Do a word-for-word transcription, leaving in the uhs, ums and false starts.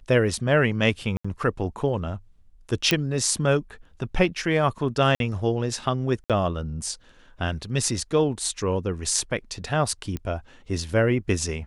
There is merry-making in Cripple Corner. The chimneys smoke, the patriarchal dining hall is hung with garlands, and Missus Goldstraw, the respected housekeeper, is very busy.